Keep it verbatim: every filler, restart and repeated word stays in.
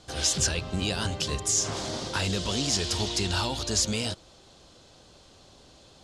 Das zeigten ihr Antlitz. Eine Brise trug den Hauch des Meeres.